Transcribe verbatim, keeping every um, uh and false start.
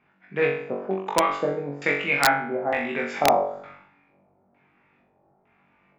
There is a food court selling Sekihan behind Eden's house.